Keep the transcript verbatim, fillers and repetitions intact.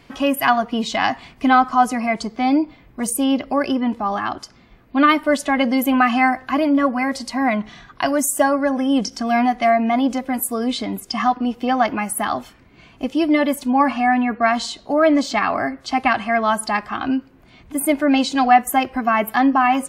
case alopecia can all cause your hair to thin, recede, or even fall out. When I first started losing my hair, I didn't know where to turn. I was so relieved to learn that there are many different solutions to help me feel like myself. If you've noticed more hair on your brush or in the shower, check out hair loss dot com. This informational website provides unbiased